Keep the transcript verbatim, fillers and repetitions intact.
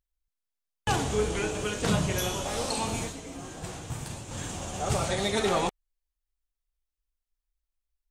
Gulat na gulat siya lang. Kilala ko tayo. Pamanggi kasi. Tama, technical di ba?